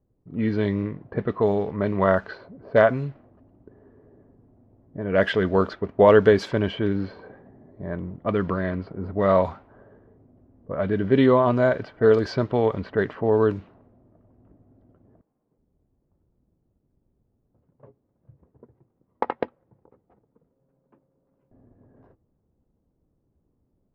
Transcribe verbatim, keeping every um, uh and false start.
using typical Minwax satin, and it actually works with water-based finishes and other brands as well. But I did a video on that. It's fairly simple and straightforward.